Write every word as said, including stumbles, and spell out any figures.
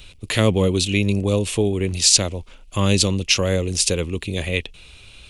The cowboy was leaning well forward in his saddle, eyes on the trail instead of looking ahead.